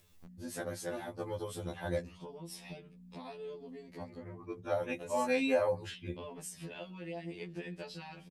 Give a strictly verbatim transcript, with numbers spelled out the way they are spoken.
تسأل أسئلة لحد ما توصل للحاجة دي. خلاص حلو، تعالى يلا بينا كده نجرب. رد عليك اه هي أو مش هي. اه بس في الأول يعني ابدأ أنت عشان أعرف.